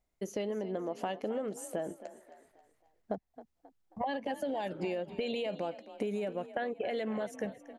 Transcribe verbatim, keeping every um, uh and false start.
Bir şey söylemedin ama farkında mısın? Markası var diyor. Deliye bak. Deliye bak. Sanki Elon Musk'ın